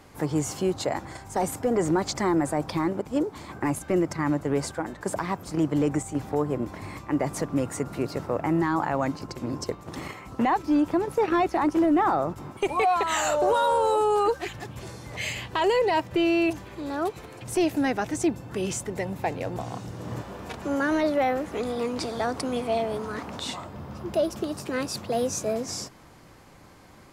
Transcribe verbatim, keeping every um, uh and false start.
for his future. So I spend as much time as I can with him, and I spend the time at the restaurant because I have to leave a legacy for him, and that's what makes it beautiful. And now I want you to meet him. Navji, come and say hi to Auntie Lynelle. Whoa! Whoa! Hallo Nafti. Hallo. Sê vir my, wat is die beste ding van jou ma? Mom is very friendly and she loved me very much. She takes me to nice places.